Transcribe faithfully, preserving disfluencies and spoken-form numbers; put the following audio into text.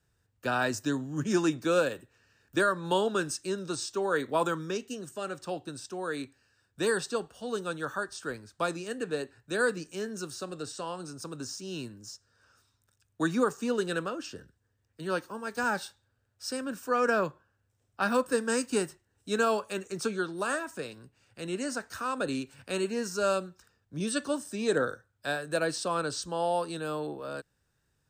Guys, they're really good. There are moments in the story, while they're making fun of Tolkien's story, they are still pulling on your heartstrings. By the end of it, there are the ends of some of the songs and some of the scenes where you are feeling an emotion. And you're like, oh my gosh, Sam and Frodo, I hope they make it. You know, and, and so you're laughing, and it is a comedy, and it is um, musical theater uh, that I saw in a small, you know, uh,